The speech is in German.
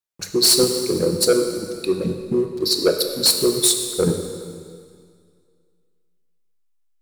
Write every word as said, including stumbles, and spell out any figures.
Anschlüsse gemeinsam in die Gewenden des Erzbistums können.